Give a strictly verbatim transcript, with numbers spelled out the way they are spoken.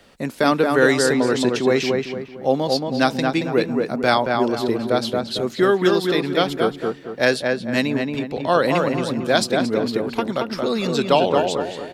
and found a very similar situation, almost nothing being written about real estate investing. So if you're a real estate investor, as many people are, anyone who's investing in real estate, we're talking about trillions of dollars